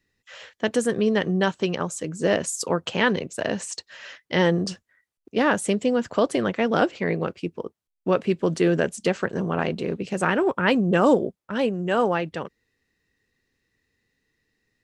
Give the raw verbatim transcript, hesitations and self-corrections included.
that doesn't mean that nothing else exists or can exist. And yeah, same thing with quilting. Like I love hearing what people, what people do that's different than what I do, because I don't, I know, I know I don't